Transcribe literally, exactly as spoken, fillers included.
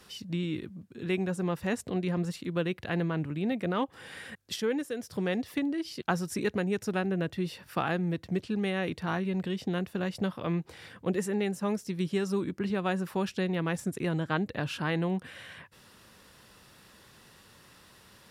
Die legen das immer fest und die haben sich überlegt, eine Mandoline, genau. Schönes Instrument, finde ich. Assoziiert man hierzulande natürlich vor allem mit Mittelmeer, Italien, Griechenland vielleicht noch. Und ist in den Songs, die wir hier so üblicherweise vorstellen, ja meistens eher eine Randerscheinung.